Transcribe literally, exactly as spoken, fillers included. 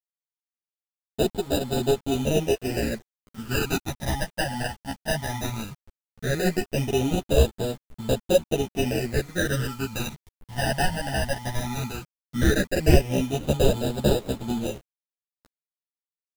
ਇੱਕ ਬਾਬਾ ਕੇਂਦਰਾਂ ਦਾ ਐਲਾਨ ਜਿਹੜੇ ਕਿਸਾਨਾਂ ਧਰਨਾ ਕੀਤਾ ਜਾਂਦੇ ਨੇ ਇਹਨਾਂ ਦੇ ਅੰਦਰੂਨੀ ਤੌਰ ਤੇ ਬੱਤਰ ਤਰੀਕੇ ਨਾਲ ਵੱਧਦੇ ਰਹਿਣ ਦੀ ਦਰ ਜ਼ਿਆਦਾ ਹਮਲਾਵਰ ਬਣਾਉਣ ਦੇ ਮੇਰੇ ਪ੍ਰਭਾਵ ਹੋਣ ਦੀ ਸੰਭਾਵਨਾ ਵਧਾ ਸਕਦੀ ਹੈ।